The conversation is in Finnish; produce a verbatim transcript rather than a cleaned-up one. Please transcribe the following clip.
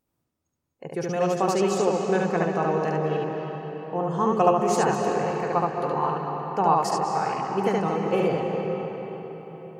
Että jos meillä olisi vaan se iso möhkäletavoite, niin on hankala pysähtyä ehkä katsomaan taaksepäin, miten tämä on edennyt.